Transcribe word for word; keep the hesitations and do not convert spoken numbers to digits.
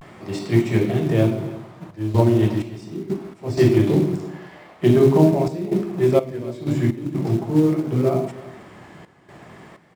des structures internes des zones difficiles, fossés plutôt, et de compenser les altérations subies au cours de la